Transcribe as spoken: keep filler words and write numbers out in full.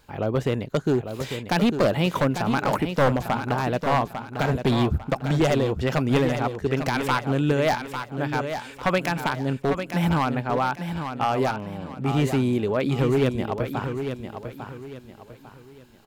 หลายร้อยเปอร์เซ็นต์เนี่ยก็คือการที่เปิดให้คนสามารถเอาคริปโตมาฝากได้แล้วก็การันตีดอกเบี้ยเลยผมใช้คำนี้เลยนะครับคือเป็นการฝากเงินเลยอ่ะนะครับพอเป็นการฝากเงินปุ๊บแน่นอนนะครับว่าอย่าง บี ที ซี หรือว่า Ethereum เนี่ยเอาไปฝาก